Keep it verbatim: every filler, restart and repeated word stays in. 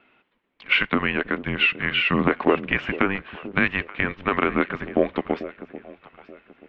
süteményeket és, és lekvárt készíteni, de egyébként nem rendelkezik banktaposzt.